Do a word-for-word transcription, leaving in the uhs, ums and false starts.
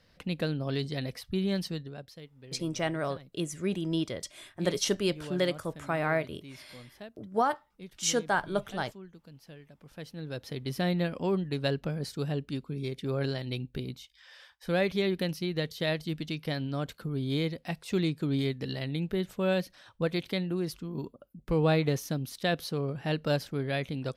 technical knowledge and experience with website building in general is really needed, and that it should be a political priority. What should that look like? It may be helpful to consult a professional website designer or developers to help you create your landing page. So right here you can see that ChatGPT cannot create actually create the landing page for us. What it can do is to provide us some steps or help us with writing the